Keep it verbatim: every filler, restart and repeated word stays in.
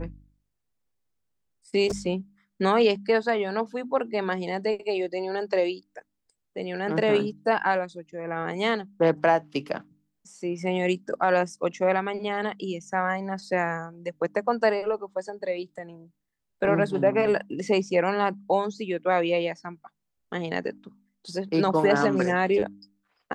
Sí, sí. No, y es que, o sea, yo no fui porque imagínate que yo tenía una entrevista. Tenía una Ajá. entrevista a las ocho de la mañana. De práctica. Sí, señorito, a las ocho de la mañana y esa vaina, o sea, después te contaré lo que fue esa entrevista, niño. Pero resulta que Ujú. la- se hicieron las once y yo todavía ya zampa. Imagínate tú. Entonces Y no con fui al hambre. seminario.